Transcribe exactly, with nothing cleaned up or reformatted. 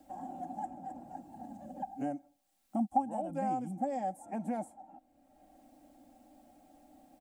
Then don't point roll down me. his pants and just